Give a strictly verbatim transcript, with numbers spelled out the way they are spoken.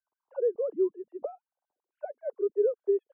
ସେଠାରେ ଗଢ଼ି ଉଠିଥିବା ଜାଗାକୃତିର ସୃଷ୍ଟି